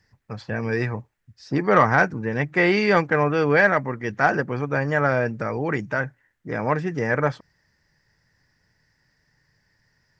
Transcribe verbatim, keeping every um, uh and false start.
Entonces ella me dijo, sí, pero ajá, tú tienes que ir aunque no te duela, porque tal, después eso te daña la dentadura y tal. Y amor, sí tienes razón.